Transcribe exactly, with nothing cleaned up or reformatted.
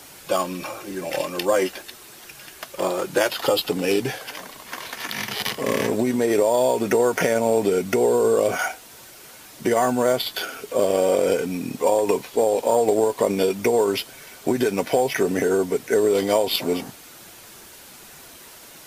down, you know, on the right, uh, that's custom made. Uh, we made all the door panel, the door, uh, the armrest, uh, and all the all, all the work on the doors. We didn't upholster them here, but everything else was